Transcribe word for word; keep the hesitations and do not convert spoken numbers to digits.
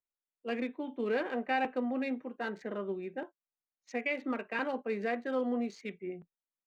L'agricultura, encara que amb una importància reduïda, segueix marcant el paisatge del municipi.